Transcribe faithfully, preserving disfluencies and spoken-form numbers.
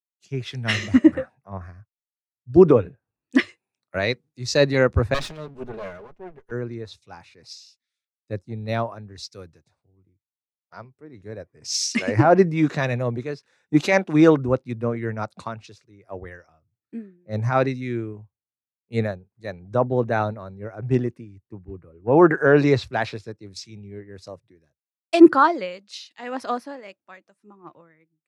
Educational background. Uh-huh. Budol, right? You said you're a professional budolera. What were the earliest flashes that you now understood that, holy, I'm pretty good at this? Like, how did you kind of know? Because you can't wield what you know you're not consciously aware of. Mm. And how did you, you know, again, double down on your ability to budol? What were the earliest flashes that you've seen you yourself do that? In college, I was also like part of mga org.